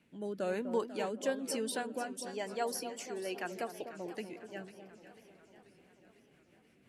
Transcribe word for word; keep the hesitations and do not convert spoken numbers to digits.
務隊沒有遵照相關指引優先處理緊急服務的原因